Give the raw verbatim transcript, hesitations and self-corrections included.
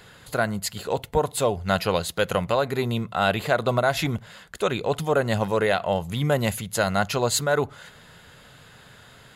stranických odporcov na čele s Petrom Pellegrinim a Richardom Rašim, ktorí otvorene hovoria o výmene Fica na čele Smeru.